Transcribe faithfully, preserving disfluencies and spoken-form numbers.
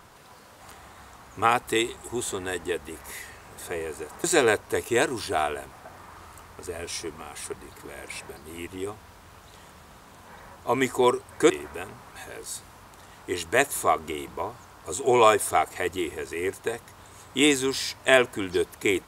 Máté huszonegyedik fejezet. Közeledtek Jeruzsálem, az első-második versben írja, amikor kötébenhez és Betfagéba, az olajfák hegyéhez értek, Jézus elküldött két